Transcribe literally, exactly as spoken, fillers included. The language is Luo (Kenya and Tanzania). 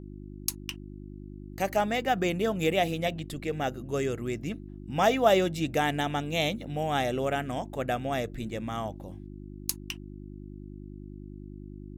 Kakamega bende ong'ere ahinya gi tuke mag goyo rwedhi ma ywayo ji gana mang'eny moa e alworano koda moa e pinje maoko.